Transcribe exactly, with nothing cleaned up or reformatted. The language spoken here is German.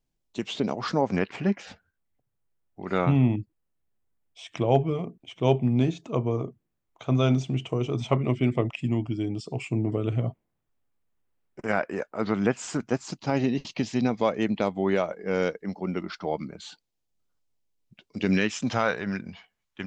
Gibt's den auch schon auf Netflix? Oder Hm, ich glaube ich glaube nicht, aber kann sein, dass ich mich täusche. Also, ich habe ihn auf jeden Fall im Kino gesehen, das ist auch schon eine Weile her. ja, ja, also letzte, letzte Teil, den ich gesehen habe, war eben da, wo er äh, im Grunde gestorben ist. Und im nächsten Teil, im, dem